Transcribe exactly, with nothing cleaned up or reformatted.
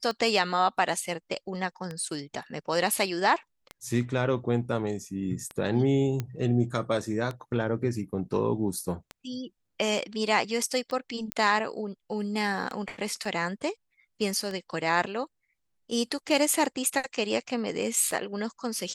justo te llamaba para hacerte una consulta. ¿Me podrás ayudar? Sí, claro, cuéntame, si está en mi, en mi capacidad, claro que sí, con todo gusto. Sí, eh, mira, yo estoy por pintar un, una- un restaurante, pienso decorarlo. Y tú que eres artista, quería que me des algunos consejitos